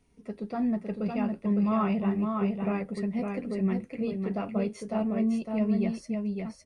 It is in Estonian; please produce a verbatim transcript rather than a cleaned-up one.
esitatud andmete põhjal on Maa elanikud praegusel hetkel võimalik liituda vaid Starlini ja Viiasse.